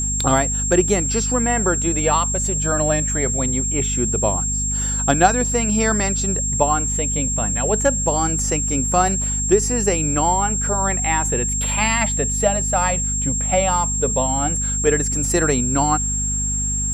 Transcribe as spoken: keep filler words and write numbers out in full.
All right, but again, just remember, do the opposite journal entry of when you issued the bonds. Another thing here mentioned, bond sinking fund. Now, what's a bond sinking fund? This is a non-current asset. It's cash that's set aside to pay off the bonds, but it is considered a non